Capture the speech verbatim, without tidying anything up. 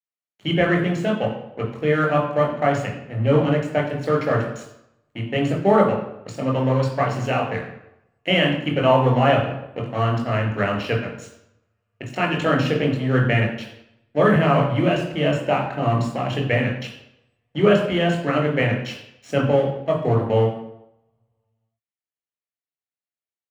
Keep everything simple with clear upfront pricing and no unexpected surcharges. Keep things affordable for some of the lowest prices out there. And keep it all reliable with on-time ground shipments. It's time to turn shipping to your advantage. Learn how at U S P S dot com slash advantage. U S P S Ground Advantage. Simple, affordable,